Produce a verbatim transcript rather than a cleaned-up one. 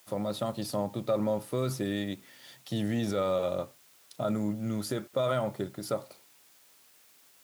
informations qui sont totalement fausses et qui visent à, à nous, nous séparer en quelque sorte.